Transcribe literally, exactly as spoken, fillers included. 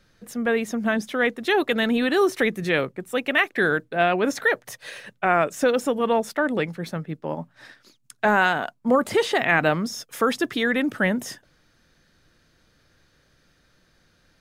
somebody sometimes to write the joke, and then he would illustrate the joke. It's like an actor uh, with a script. Uh, so it's a little startling for some people. Uh, Morticia Addams first appeared in print